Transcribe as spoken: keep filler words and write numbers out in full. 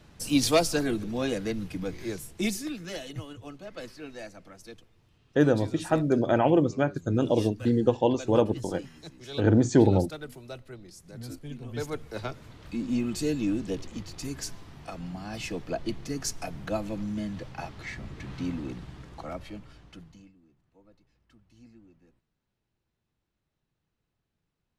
It's first started with Moi and then Kibaki. Yes. It's still there, you know, on paper it's still there as a prostate. ايه ده مفيش حد م... انا عمري ما سمعت فنان ارجنتيني ده خالص ولا برتغالي غير ميسي ورونالدو. He will tell you that it takes a martial plan. It takes a government action to deal with corruption, to deal with poverty, to deal with the